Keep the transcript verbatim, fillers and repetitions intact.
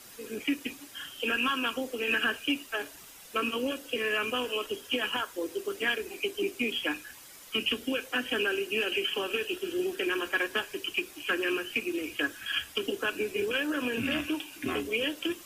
Sisi kuna mama huko na hakika mama wote ambao mtasikia hapo tuko tayari kukitisha tuchukue personal juu ya vifua vyetu tuzunguke na makaratasi tukikusanya masignature tukukabidhi wewe mwenzetu ndugu yetu